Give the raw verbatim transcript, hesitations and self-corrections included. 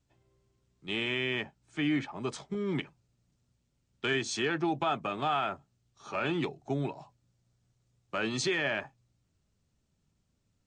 你非常的聪明，对协助办本案很有功劳。本县